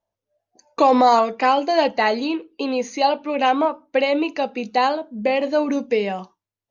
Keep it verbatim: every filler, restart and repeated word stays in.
Com a alcalde de Tallinn inicià el programa Premi Capital Verda Europea.